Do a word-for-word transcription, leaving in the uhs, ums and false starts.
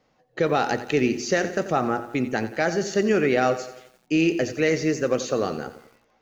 que va adquirir certa fama pintant cases senyorials i esglésies de Barcelona.